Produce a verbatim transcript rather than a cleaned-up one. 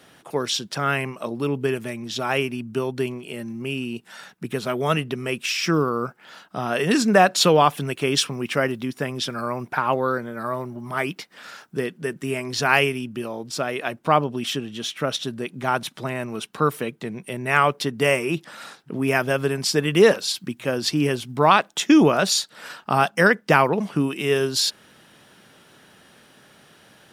course of time, a little bit of anxiety building in me because I wanted to make sure, uh, and isn't that so often the case when we try to do things in our own power and in our own might, that, that the anxiety builds. I, I probably should have just trusted that God's plan was perfect. And, and now today we have evidence that it is, because he has brought to us uh, Eric Dowdle, who is